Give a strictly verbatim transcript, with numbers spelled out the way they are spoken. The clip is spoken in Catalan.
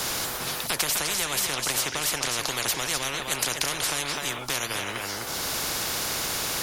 Aquesta illa va ser el principal centre de comerç medieval entre Trondheim i Bergen.